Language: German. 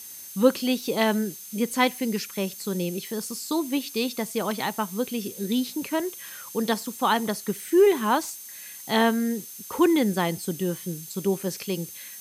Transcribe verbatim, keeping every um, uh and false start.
wirklich, ähm, dir Zeit für 'n Gespräch zu nehmen. Ich finde, es ist so wichtig, dass ihr euch einfach wirklich riechen könnt und dass du vor allem das Gefühl hast, ähm, Kundin sein zu dürfen, so doof es klingt.